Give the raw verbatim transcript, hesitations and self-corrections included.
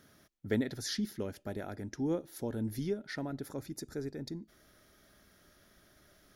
Wenn etwas schiefläuft bei der Agentur, fordern wir, charmante Frau Vizepräsidentin,